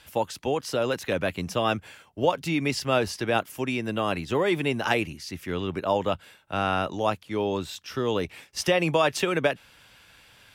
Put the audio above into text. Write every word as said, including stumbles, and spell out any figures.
Fox Sports. So let's go back in time. What do you miss most about footy in the nineties or even in the eighties if you're a little bit older, uh, like yours truly? Standing by too in about...